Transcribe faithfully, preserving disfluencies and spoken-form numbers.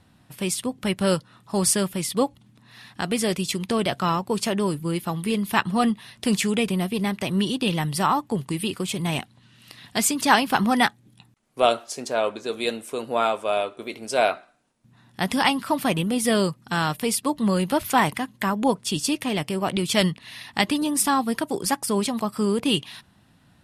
Facebook Paper, hồ sơ Facebook. À, bây giờ thì chúng tôi đã có cuộc trao đổi với phóng viên Phạm Huân, thường trú Đài Tiếng nói Việt Nam tại Mỹ để làm rõ cùng quý vị câu chuyện này ạ. À, xin chào anh Phạm Huân ạ. Vâng, xin chào biên tập viên Phương Hoa và quý vị thính giả. À, thưa anh, không phải đến bây giờ à, Facebook mới vấp phải các cáo buộc chỉ trích hay là kêu gọi điều trần. À, thế nhưng so với các vụ rắc rối trong quá khứ thì